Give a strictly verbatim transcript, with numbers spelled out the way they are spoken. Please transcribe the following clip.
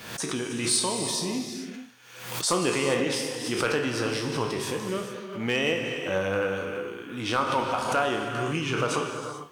C'est que le, les sons aussi sonnent réalistes. Il y a peut-être des ajouts qui ont été faits, là, mais euh, les gens tombent par terre, il y a le bruit, je fais ça.